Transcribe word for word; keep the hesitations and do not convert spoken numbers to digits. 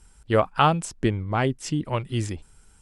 Your aunt's been mighty uneasy.